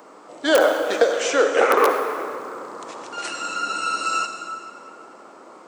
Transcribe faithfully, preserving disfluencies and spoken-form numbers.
Yeah, yeah, sure.